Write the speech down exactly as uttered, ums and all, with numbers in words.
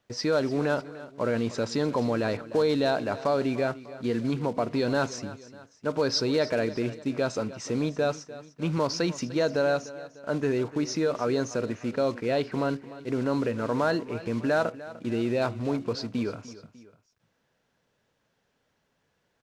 alguna organización como la escuela, la fábrica y el mismo partido nazi. No poseía características antisemitas. Mismo seis psiquiatras antes del juicio habían certificado que Eichmann era un hombre normal, ejemplar y de ideas muy positivas.